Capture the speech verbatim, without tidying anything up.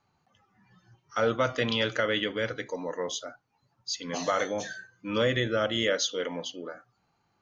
Alba tenía el cabello verde como Rosa, sin embargo, no heredaría su hermosura.